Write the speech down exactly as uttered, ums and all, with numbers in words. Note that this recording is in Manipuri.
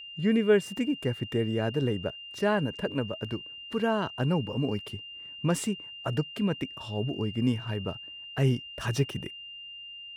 ꯌꯨꯅꯤꯚꯔꯁꯤꯇꯤꯒꯤ ꯀꯦꯐꯦꯇꯦꯔꯤꯌꯥꯗ ꯂꯩꯕ ꯆꯥꯅ-ꯊꯛꯅꯕ ꯑꯗꯨ ꯄꯨꯔꯥ ꯑꯅꯧꯕ ꯑꯃ ꯑꯣꯏꯈꯤ; ꯃꯁꯤ ꯑꯗꯨꯛꯀꯤ ꯃꯇꯤꯛ ꯍꯥꯎꯕ ꯑꯣꯏꯒꯅꯤ ꯍꯥꯏꯕ ꯑꯩ ꯊꯥꯖꯈꯤꯗꯦ꯫